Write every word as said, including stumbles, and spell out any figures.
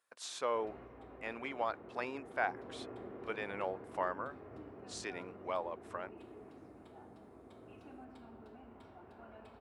So, and we want plain facts, put in an old farmer sitting well up front.